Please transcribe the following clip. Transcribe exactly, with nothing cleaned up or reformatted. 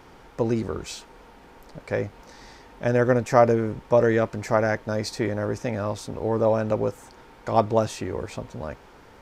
believers, okay? And they're going to try to butter you up and try to act nice to you and everything else, and or they'll end up with God bless you or something like